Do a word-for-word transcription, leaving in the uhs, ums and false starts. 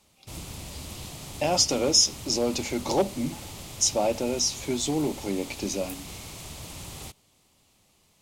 Ersteres sollte für Gruppen-, zweiteres für Soloprojekte sein.